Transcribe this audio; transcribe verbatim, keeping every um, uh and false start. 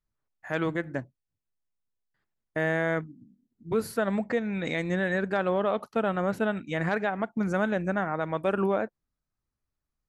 حلو جدا. آه بص، انا ممكن يعني نرجع لورا اكتر. انا مثلا يعني هرجع معاك من زمان، لان انا على مدار الوقت